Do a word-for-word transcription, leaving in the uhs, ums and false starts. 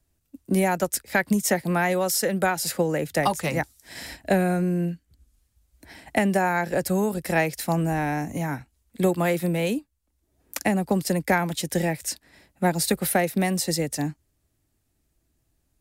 Ja, dat ga ik niet zeggen, maar hij was in basisschoolleeftijd. Oké. Okay. Ja. Um, en daar het horen krijgt van, uh, ja, loop maar even mee. En dan komt ze in een kamertje terecht waar een stuk of vijf mensen zitten.